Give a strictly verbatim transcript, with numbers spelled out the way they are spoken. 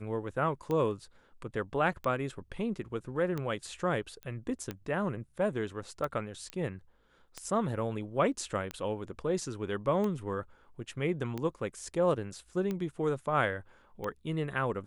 were without clothes, but their black bodies were painted with red and white stripes, and bits of down and feathers were stuck on their skin. Some had only white stripes all over the places where their bones were, which made them look like skeletons flitting before the fire, or in and out of